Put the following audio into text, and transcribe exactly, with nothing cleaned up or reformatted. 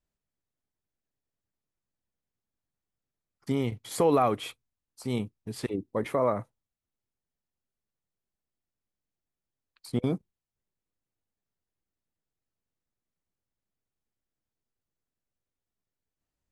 Sim, Soul Out. Sim, eu sei, pode falar. Sim,